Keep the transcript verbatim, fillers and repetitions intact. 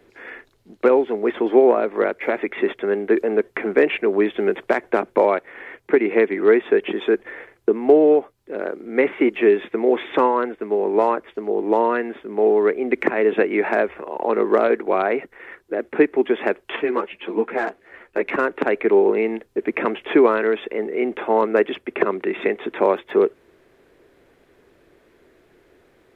bells and whistles all over our traffic system, and the, and the conventional wisdom that's backed up by pretty heavy research is that the more uh, messages, the more signs, the more lights, the more lines, the more indicators that you have on a roadway, that people just have too much to look at. They can't take it all in. It becomes too onerous, and in time they just become desensitised to it.